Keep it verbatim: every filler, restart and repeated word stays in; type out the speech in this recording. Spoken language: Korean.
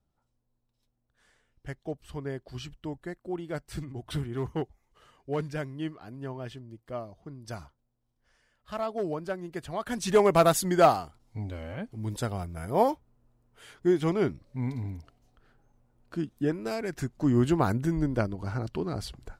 배꼽 손에 구십 도 꾀꼬리 같은 목소리로 원장님 안녕하십니까 혼자 하라고 원장님께 정확한 지령을 받았습니다. 네. 문자가 왔나요? 그 저는 음, 음. 그 옛날에 듣고 요즘 안 듣는 단어가 하나 또 나왔습니다.